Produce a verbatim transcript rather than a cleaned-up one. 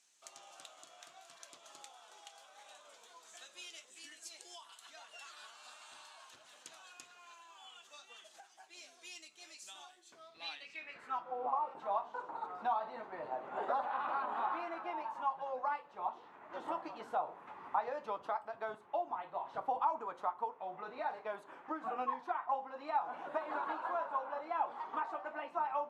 Beat it, beat it, squat. Being, being a gimmick's no. not... Being a gimmick's not alright, Josh. No, I didn't really. Being a gimmick's not alright, Josh. Just look at yourself. I heard your track that goes, oh my gosh. I thought I'll do a track called Oh Bloody Hell. It goes, Bruce on a new track, oh bloody hell. Betty repeats words, oh bloody hell. Mash up the place like oh